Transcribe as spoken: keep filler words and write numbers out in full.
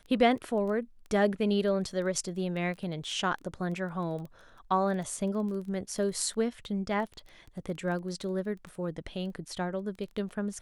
He bent forward, dug the needle into the wrist of the American, and shot the plunger home, all in a single movement so swift and deft that the drug was delivered before the pain could startle the victim from his